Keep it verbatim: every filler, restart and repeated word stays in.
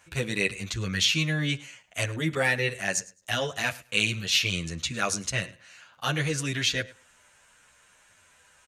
pivoted into a machinery and rebranded as L F A Machines in two thousand ten. Under his leadership,